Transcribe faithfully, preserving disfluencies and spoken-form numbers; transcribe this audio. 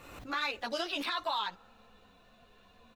ไม่แต่กูต้องกินข้าวก่อน